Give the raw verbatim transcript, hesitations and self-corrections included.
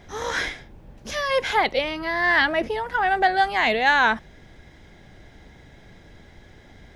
แค่ iPad เองอะทำไมพี่ต้องทำให้มันเป็นเรื่องใหญ่ด้วยอะ